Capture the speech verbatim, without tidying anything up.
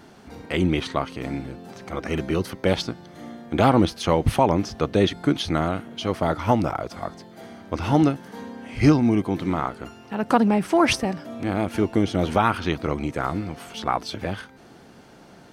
Eén misslagje en het kan het hele beeld verpesten. En daarom is het zo opvallend dat deze kunstenaar zo vaak handen uithakt. Want handen, heel moeilijk om te maken. Ja, dat kan ik mij voorstellen. Ja, veel kunstenaars wagen zich er ook niet aan of ze laten ze weg.